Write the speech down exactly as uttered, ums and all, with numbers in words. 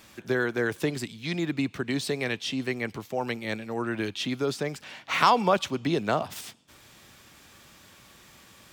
There, there are things that you need to be producing and achieving and performing in in order to achieve those things. How much would be enough?